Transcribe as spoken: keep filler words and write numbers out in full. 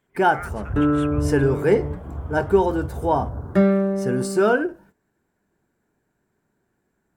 quatre, c'est le Ré. La corde trois, c'est le Sol.